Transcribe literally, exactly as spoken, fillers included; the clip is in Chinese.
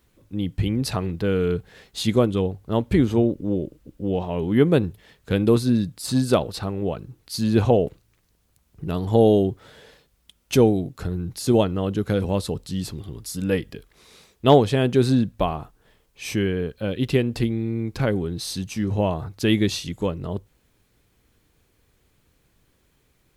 你平常的习惯中，然后譬如说我我好了，我原本可能都是吃早餐完之后，然后就可能吃完，然后就开始滑手机什么什么之类的。然后我现在就是把学呃一天听泰文十句话这一个习惯，然后